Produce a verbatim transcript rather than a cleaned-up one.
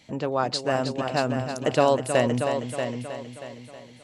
and to watch them become adults and